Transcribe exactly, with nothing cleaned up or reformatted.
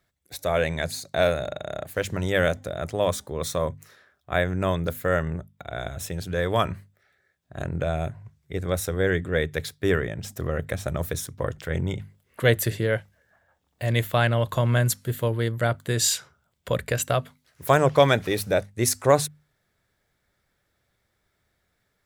starting as a freshman year at at law school. So I've known the firm uh, since day one, and uh, it was a very great experience to work as an office support trainee. Great to hear. Any final comments before we wrap this podcast up? Final comment is that this cross